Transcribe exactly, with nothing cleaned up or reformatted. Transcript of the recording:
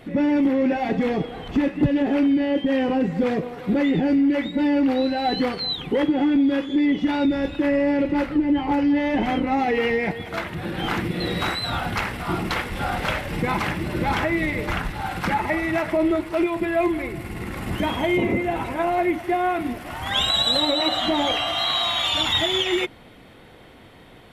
فهم ولاجه شد الهمة يرزه ما يهمك فهم ولاجه وبهمة من شام الدير بطمن عليها الرايح تحية تحية لكم من قلوب الأمي تحية إلى أحرار الشام الله أكبر تحية